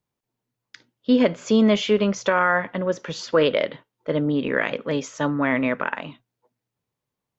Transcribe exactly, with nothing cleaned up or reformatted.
He had seen the shooting star and was persuaded that a meteorite lay somewhere nearby.